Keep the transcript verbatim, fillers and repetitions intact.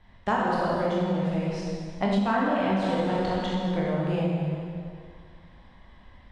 That was what lay in her face, and she finally answered it by touching the girl again.